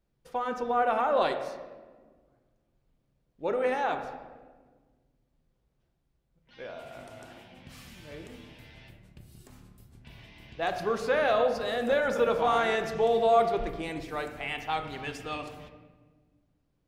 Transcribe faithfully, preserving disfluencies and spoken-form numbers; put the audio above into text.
Find a lot of highlights. What do we have? Uh, maybe. That's Versailles, and there's the Defiance Bulldogs with the candy stripe pants. How can you miss those?